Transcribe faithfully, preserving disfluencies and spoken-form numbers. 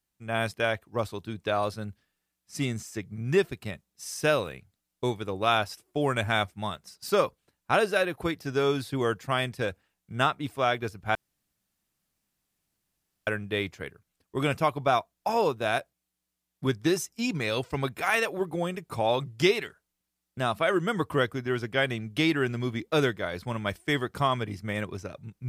NASDAQ, Russell two thousand, seeing significant selling over the last four and a half months. So how does that equate to those who are trying to not be flagged as a pattern day trader? We're going to talk about all of that with this email from a guy that we're going to call Gator. Now, if I remember correctly, there was a guy named Gator in the movie Other Guys, one of my favorite comedies, man. It was a